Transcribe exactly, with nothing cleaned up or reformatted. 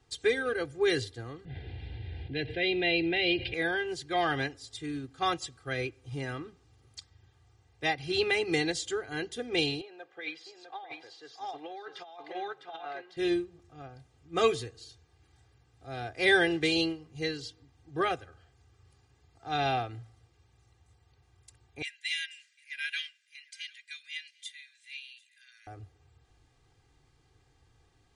spirit of wisdom, that they may make Aaron's garments to consecrate him, that he may minister unto me in the priest's in the office. This is the Lord talking, Lord talking uh, to uh, Moses, uh, Aaron being his brother. Um, and then, and I don't intend to go into the... Um,